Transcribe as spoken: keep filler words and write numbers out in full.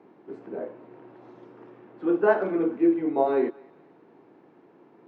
today. So with that, I'm going to give you my